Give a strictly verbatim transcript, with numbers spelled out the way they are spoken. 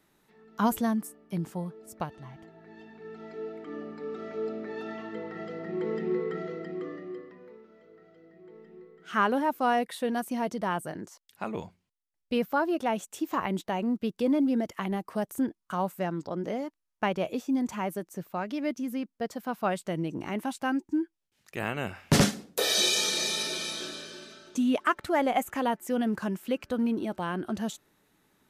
Auslandsinfo Spotlight. Hallo Herr Volk, schön, dass Sie heute da sind. Hallo. Bevor wir gleich tiefer einsteigen, beginnen wir mit einer kurzen Aufwärmrunde, bei der ich Ihnen Teilsätze vorgebe, die Sie bitte vervollständigen. Einverstanden? Gerne. Die aktuelle Eskalation im Konflikt um den Iran unterstützt.